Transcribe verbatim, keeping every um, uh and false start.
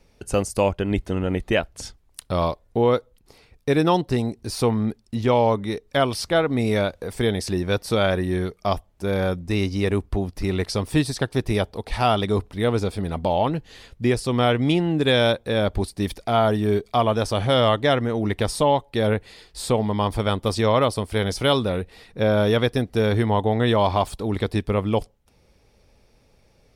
sedan starten nittonhundranittioett. Ja, och är det någonting som jag älskar med föreningslivet så är det ju att eh, det ger upphov till liksom fysisk aktivitet och härliga upplevelser för mina barn. Det som är mindre eh, positivt är ju alla dessa högar med olika saker som man förväntas göra som föreningsförälder. Eh, jag vet inte hur många gånger jag har haft olika typer av lott